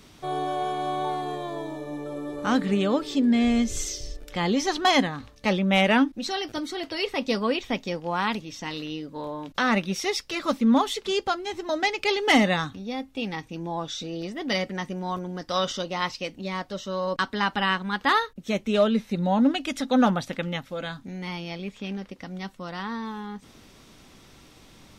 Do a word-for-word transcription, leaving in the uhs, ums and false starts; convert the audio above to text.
Αγριόχινες, καλή σας μέρα. Καλημέρα. Μισό λεπτό, μισό λεπτό, ήρθα κι εγώ, ήρθα κι εγώ, άργησα λίγο. Άργησες και έχω θυμώσει και είπα μια θυμωμένη καλημέρα. Γιατί να θυμώσεις, δεν πρέπει να θυμώνουμε τόσο για, άσχε... για τόσο απλά πράγματα. Γιατί όλοι θυμώνουμε και τσακωνόμαστε καμιά φορά. Ναι, η αλήθεια είναι ότι καμιά φορά